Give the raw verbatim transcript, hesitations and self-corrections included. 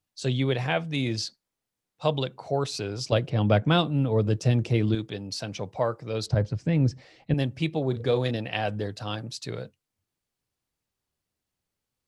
So you would have these public courses like Camelback Mountain or the ten K loop in Central Park, those types of things. And then people would go in and add their times to it.